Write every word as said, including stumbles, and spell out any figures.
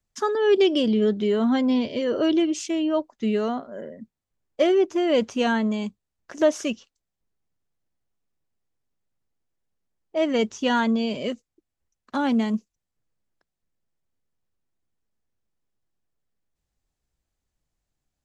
Sana öyle geliyor diyor. Hani e, öyle bir şey yok diyor. E, Evet evet yani klasik. Evet yani e, aynen.